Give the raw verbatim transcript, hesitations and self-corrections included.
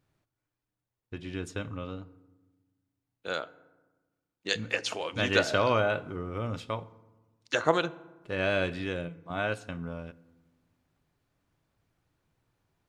Det er de der templer der. Ja. Ja, jeg tror, men det er sjovt, er, vil du høre noget sjovt? Jeg kom med det. Det er de der Maya-templer.